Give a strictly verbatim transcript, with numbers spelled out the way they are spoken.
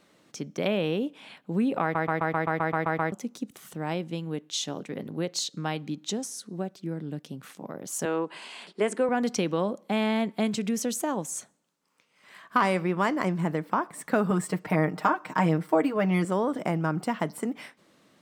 Today, we are to keep thriving with children, which might be just what you're looking for. So let's go around the table and introduce ourselves. Hi, everyone. I'm Heather Fox, co-host of Parent Talk. I am forty-one years old and mom to Hudson,